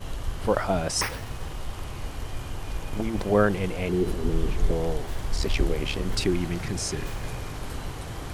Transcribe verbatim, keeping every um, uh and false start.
for us, we weren't in any unusual situation to even consider.